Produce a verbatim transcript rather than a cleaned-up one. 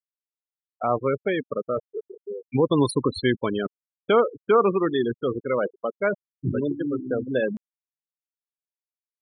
А ВФ и протаскивают. Вот оно, сука, все и понятно. Все, все разрулили, все, закрывайте подкаст. Зачем мы, блядь?